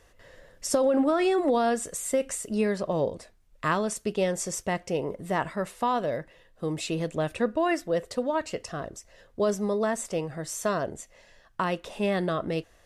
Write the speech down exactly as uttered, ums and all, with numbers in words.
So when William was six years old, Alice began suspecting that her father, whom she had left her boys with to watch at times, was molesting her sons. I cannot make